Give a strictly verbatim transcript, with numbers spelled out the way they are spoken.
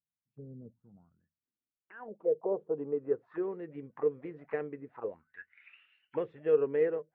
nazionale, anche a costo di mediazione e di improvvisi cambi di fronte. Monsignor Romero,